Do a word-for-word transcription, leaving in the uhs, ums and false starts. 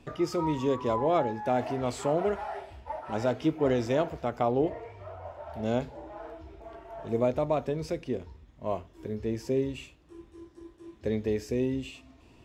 Aqui, se eu medir aqui agora, ele tá aqui na sombra, mas aqui, por exemplo, tá calor, né? Ele vai estar tá batendo isso aqui, ó, ó, trinta e seis, trinta e seis,